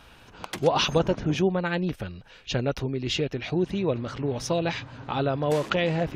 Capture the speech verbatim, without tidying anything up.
وأحبطت هجوما عنيفا شنته ميليشيات الحوثي والمخلوع صالح على مواقعها في